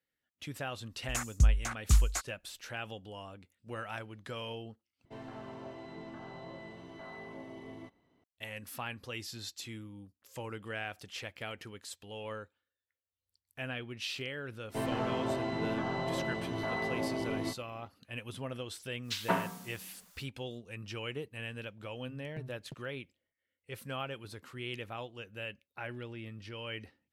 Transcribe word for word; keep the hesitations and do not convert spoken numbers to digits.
two thousand ten with my In My Footsteps travel blog, where I would go and find places to photograph, to check out, to explore. And I would share the photos and the descriptions of the places that I saw. And it was one of those things that if people enjoyed it and ended up going there, that's great. If not, it was a creative outlet that I really enjoyed.